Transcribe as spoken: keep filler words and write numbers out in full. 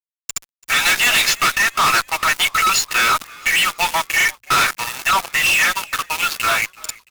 Le navire exploité par la compagnie Kloster, puis revendu à Norwegian Cruise Line.